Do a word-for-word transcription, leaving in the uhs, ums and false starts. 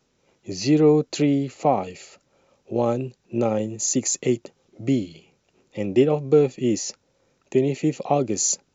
Zero three five one nine six eight B and Date of birth IS twenty Fifth August